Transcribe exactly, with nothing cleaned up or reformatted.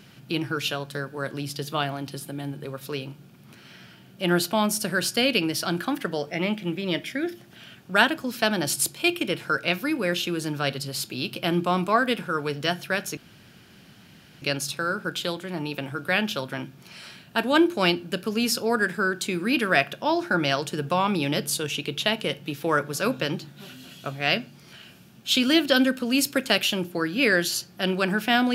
in her shelter were at least as violent as the men that they were fleeing. In response to her stating this uncomfortable and inconvenient truth, radical feminists picketed her everywhere she was invited to speak and bombarded her with death threats against her, her children, and even her grandchildren. At one point, the police ordered her to redirect all her mail to the bomb unit so she could check it before it was opened. Okay? She lived under police protection for years, and when her family